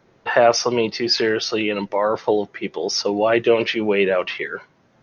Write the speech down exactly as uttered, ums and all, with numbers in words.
hassle me too seriously in a bar full of people, so why don't you wait out here?